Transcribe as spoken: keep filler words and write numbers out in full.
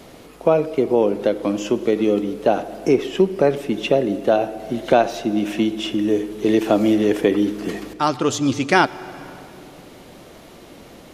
qualche volta con superiorità e superficialità i casi difficili e le famiglie ferite. Altro significato.